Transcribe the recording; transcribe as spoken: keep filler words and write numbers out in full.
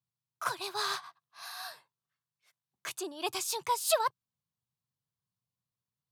これは口に入れた瞬間シュワッ